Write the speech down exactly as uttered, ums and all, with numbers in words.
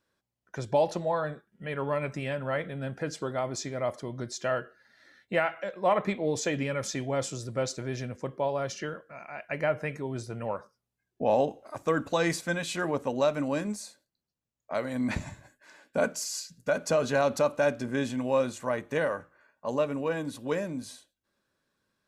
because Baltimore made a run at the end, right? And then Pittsburgh obviously got off to a good start. Yeah, a lot of people will say the N F C West was the best division of football last year. I, I got to think it was the North. Well, a third place finisher with eleven wins. I mean, that's that tells you how tough that division was right there. eleven wins, wins